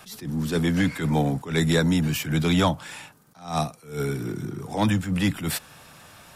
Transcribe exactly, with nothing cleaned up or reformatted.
Vous avez vu que mon collègue et ami, M. Le Drian, a euh, rendu public le